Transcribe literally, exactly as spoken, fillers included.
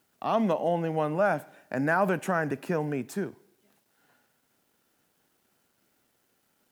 I'm the only one left, and now they're trying to kill me too.